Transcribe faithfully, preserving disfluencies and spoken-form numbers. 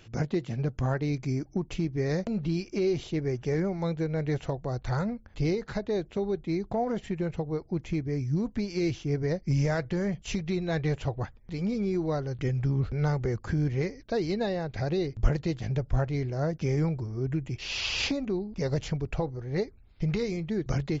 Bharatiya Janata Party ki utibe N D A shebe jayo mangdana de sokpa thang de khate soboti Congress student sokpa utibe U P A shebe yadon chikdina de sokpa dingi wala dendu nangbe kure ta inaya thare Bharatiya Janata Party la jayo gu du di shindu yaga chimbu tobure inde indu Bharatiya